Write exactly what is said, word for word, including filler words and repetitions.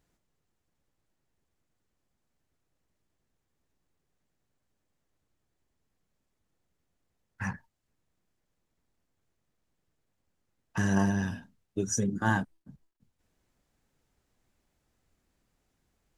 อ่าลึกซึ้งมาก